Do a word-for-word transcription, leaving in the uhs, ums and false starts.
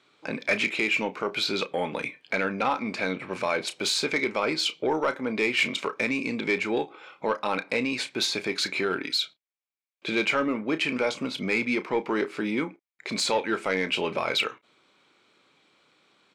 and educational purposes only, and are not intended to provide specific advice or recommendations for any individual or on any specific securities. To determine which investments may be appropriate for you, consult your financial advisor.